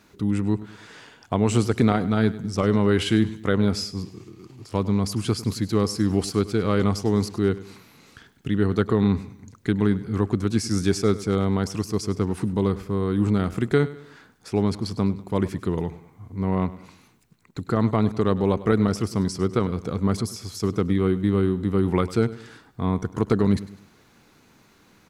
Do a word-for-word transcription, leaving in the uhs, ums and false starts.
túžbu. A možno taký naj, najzaujímavejší pre mňa vzhľadom na súčasnú situáciu vo svete a aj na Slovensku je príbeh o takom, keď boli v roku dvetisícdesať majstrovstvá sveta vo futbale v Južnej Afrike, Slovensku sa tam kvalifikovalo. No a tú kampaň, ktorá bola pred majstrovstvami sveta, a majstrovstvá sveta bývajú, bývajú, bývajú v lete, tak protagonist